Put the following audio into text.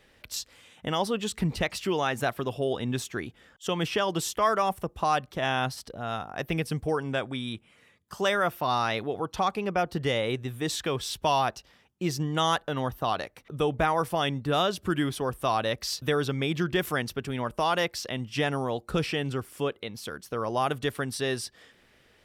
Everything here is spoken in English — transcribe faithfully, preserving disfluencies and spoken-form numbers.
and also just contextualize that for the whole industry. So, Michelle, to start off the podcast, uh, I think it's important that we clarify what we're talking about today. The Visco Spot is not an orthotic. Though Bauerfeind does produce orthotics, there is a major difference between orthotics and general cushions or foot inserts. There are a lot of differences.